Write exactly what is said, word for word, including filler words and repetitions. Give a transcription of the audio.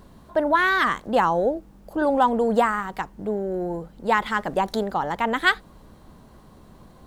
เป็นว่าเดี๋ยวคุณลุงลองดูยากับดูยาทากับยากินก่อนแล้วกันนะคะ